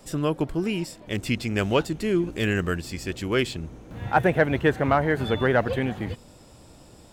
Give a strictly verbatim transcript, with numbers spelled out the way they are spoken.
some local police and teaching them what to do in an emergency situation. I think having the kids come out here is a great opportunity.